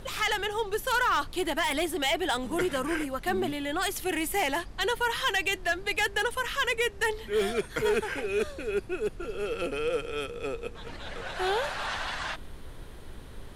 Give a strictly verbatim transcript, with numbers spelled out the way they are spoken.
الحالة منهم بسرعة كده بقى. لازم اقابل انجوري ضروري واكمل اللي ناقص في الرسالة. انا فرحانة جدا بجد، انا فرحانة جدا. ها؟